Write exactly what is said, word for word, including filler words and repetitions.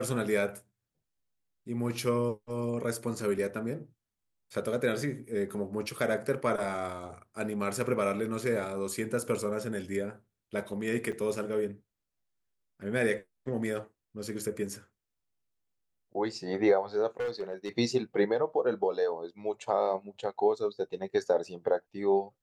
personalidad y mucho responsabilidad también. O sea, toca tener sí, eh, como mucho carácter para animarse a prepararle, no sé, a doscientas personas en el día la comida y que todo salga bien. A mí me daría como miedo, no sé qué usted piensa. Uy, sí, digamos, esa profesión es difícil. Primero por el voleo, es mucha, mucha cosa. Usted tiene que estar siempre activo